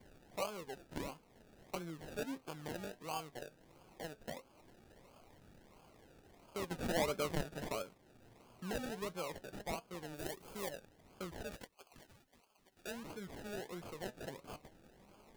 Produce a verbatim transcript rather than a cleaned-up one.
Sorry this year, and you shouldn't a moment longer, unquote. Here's a Florida goes on to say, many liberals that foster the right here insist insincerely ridiculous